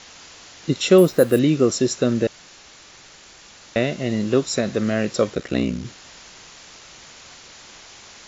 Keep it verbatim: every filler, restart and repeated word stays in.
It shows that the legal system there, and it looks at the merits of the claim.